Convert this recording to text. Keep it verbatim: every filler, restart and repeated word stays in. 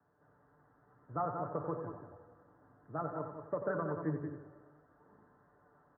Znali smo što hoćemo. Znali smo što trebamo učiniti.